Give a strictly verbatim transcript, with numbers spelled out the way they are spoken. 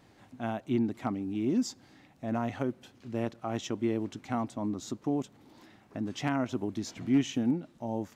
uh, in the coming years, and I hope that I shall be able to count on the support and the charitable distribution of